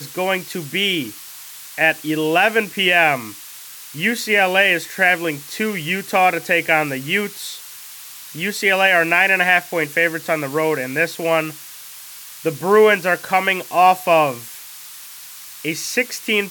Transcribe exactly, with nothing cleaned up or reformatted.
is going to be at eleven p m U C L A is traveling to Utah to take on the Utes. U C L A are nine and a half point favorites on the road in this one. The Bruins are coming off of a sixteen